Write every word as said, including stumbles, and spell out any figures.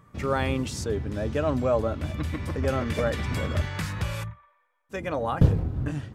strange soup, and they get on well, don't they? They get on great together. They're gonna like it.